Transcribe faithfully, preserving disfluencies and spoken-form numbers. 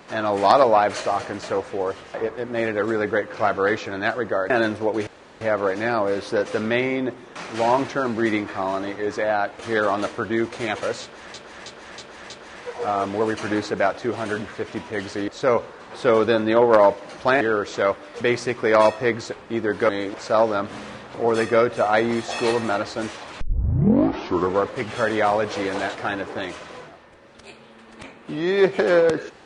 and a lot of livestock and so forth. It, it made it a really great collaboration in that regard. And what we have right now is that the main long-term breeding colony is at here on the Purdue campus, um, where we produce about two hundred fifty pigs a year. So, so then the overall plan year or so, basically all pigs either go and sell them, or they go to I U School of Medicine, sort of our pig cardiology and that kind of thing. Yeah.